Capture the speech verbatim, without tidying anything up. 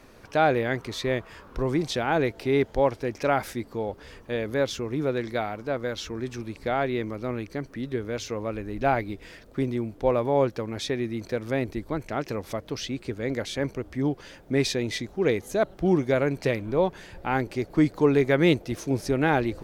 Tale, anche se è provinciale, che porta il traffico eh, verso Riva del Garda, verso le Giudicarie, Madonna di Campiglio e verso la Valle dei Laghi. Quindi un po' alla volta una serie di interventi e quant'altro hanno fatto sì che venga sempre più messa in sicurezza, pur garantendo anche quei collegamenti funzionali